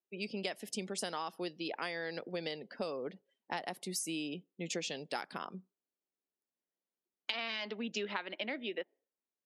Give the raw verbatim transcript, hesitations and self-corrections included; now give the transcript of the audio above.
you can get fifteen percent off with the Iron Women code at F two C nutrition dot com. And we do have an interview this